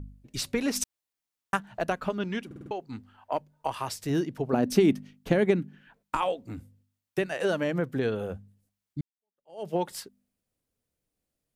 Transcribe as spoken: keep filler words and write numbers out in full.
i spillestil er, at der er kommet nyt våben op og har steget i popularitet. Kerrigan Augen, den er eddermame blevet overbrugt